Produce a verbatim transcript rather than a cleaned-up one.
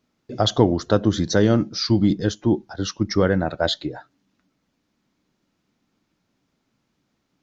Asko gustatu zitzaion zubi estu arriskutsuaren argazkia.